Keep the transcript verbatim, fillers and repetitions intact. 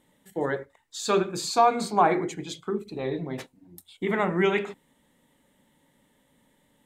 for it so that the sun's light, which we just proved today, didn't we? Even on really